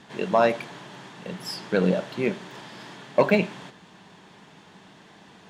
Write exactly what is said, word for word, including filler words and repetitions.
if you'd like. It's really up to you. Okay.